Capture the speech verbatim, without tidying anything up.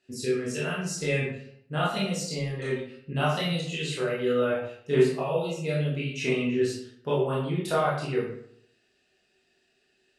consumers and understand nothing is standard, nothing is just regular. There's always going to be changes, but when you talk to your